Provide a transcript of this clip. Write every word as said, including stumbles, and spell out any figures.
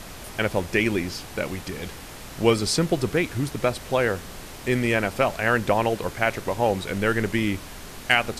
N F L dailies that we did was a simple debate. Who's the best player in the N F L, Aaron Donald or Patrick Mahomes? And they're going to be at the